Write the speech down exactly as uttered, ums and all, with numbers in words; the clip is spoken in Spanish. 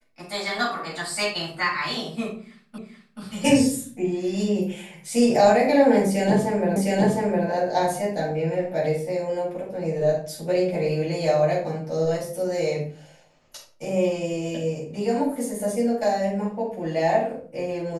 Estoy yendo porque yo sé que está ahí. Sí, sí, ahora que lo mencionas en verdad, Asia también me parece una oportunidad súper increíble y ahora con todo esto de, eh, digamos que se está haciendo cada vez más popular, eh,